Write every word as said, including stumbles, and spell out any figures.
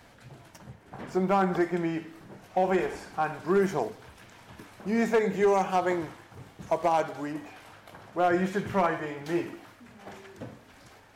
Sometimes it can be obvious and brutal. You think you are having a bad week? Well, you should try being me.